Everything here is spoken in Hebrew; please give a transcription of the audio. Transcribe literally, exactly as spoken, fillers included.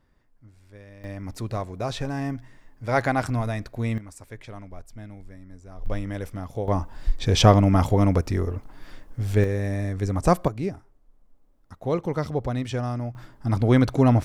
ומצאו את העבודה שלהם, ורק אנחנו עדיין תקועים עם הספק שלנו בעצמנו, ועם איזה ארבעים אלף מאחורה, שהשארנו מאחורינו בטיול. ו... וזה מצב פגיע. הכל כל כך בפנים שלנו, אנחנו רואים את כולם